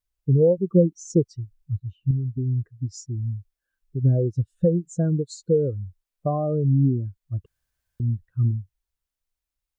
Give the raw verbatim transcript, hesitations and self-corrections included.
In all the great city not a human being could be seen, but there was a faint sound of stirring, far and near, like wind coming.